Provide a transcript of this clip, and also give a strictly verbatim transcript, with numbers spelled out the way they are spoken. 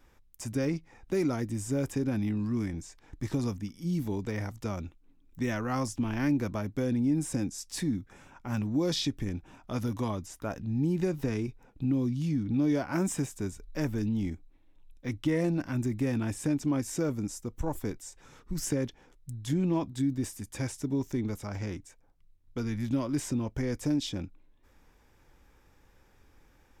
Today, they lie deserted and in ruins because of the evil they have done. They aroused my anger by burning incense to and worshipping other gods that neither they nor you nor your ancestors ever knew. Again and again I sent my servants the prophets, who said, "Do not do this detestable thing that I hate." But they did not listen or pay attention.